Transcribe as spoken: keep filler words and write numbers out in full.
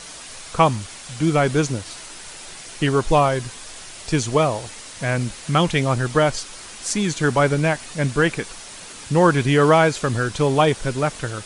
"Come, do thy business." He replied, "'Tis well," and, mounting on her breast, seized her by the neck and brake it, nor did he arise from her till life had left her.